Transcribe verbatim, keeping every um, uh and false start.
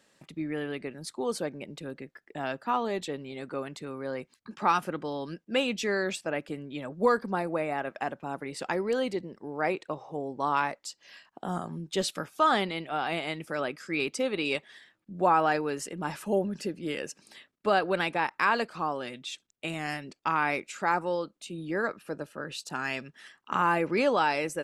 have to be really, really good in school so I can get into a good uh, college and, you know, go into a really profitable major so that I can, you know, work my way out of, out of poverty. So I really didn't write a whole lot um, just for fun and, uh, and for like creativity while I was in my formative years. But when I got out of college and I traveled to Europe for the first time, I realized that